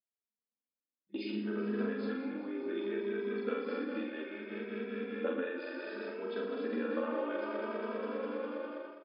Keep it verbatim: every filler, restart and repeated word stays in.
Y capaz que también sean muy inteligentes estas, tienen tal vez mucha facilidad para moverse.